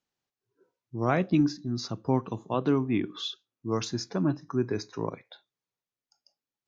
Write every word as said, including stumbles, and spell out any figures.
Writings in support of other views were systematically destroyed.